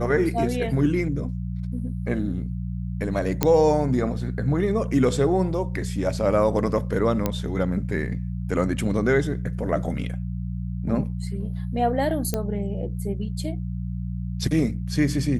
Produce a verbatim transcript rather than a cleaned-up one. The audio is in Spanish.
¿no ves? Y es, es muy lindo. El, el malecón, digamos, es, es muy lindo. Y lo segundo, que si has hablado con otros peruanos, seguramente te lo han dicho un montón de veces, es por la comida, ¿no? Sí. Me hablaron sobre el ceviche. Sí, sí, sí, sí.